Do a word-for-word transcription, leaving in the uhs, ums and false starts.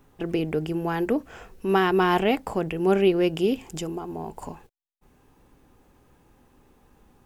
bedo gi mwandu ma mare kod moriwe gi jomamoko.